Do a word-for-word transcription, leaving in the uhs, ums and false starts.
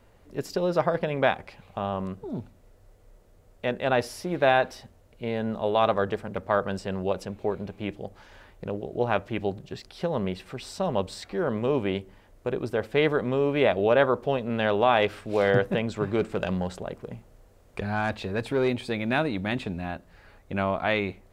it still is a hearkening back. Um, hmm. and, and I see that in a lot of our different departments in what's important to people. You know, we'll, we'll have people just killing me for some obscure movie, but it was their favorite movie at whatever point in their life where things were good for them, most likely. Gotcha. That's really interesting. And now that you mentioned that, you know, I